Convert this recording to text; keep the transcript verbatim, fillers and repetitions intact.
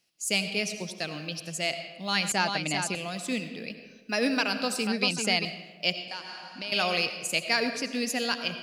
sen keskustelun, mistä se lain säätäminen silloin syntyi. Mä ymmärrän tosi hyvin sen, että meillä oli sekä yksityisellä että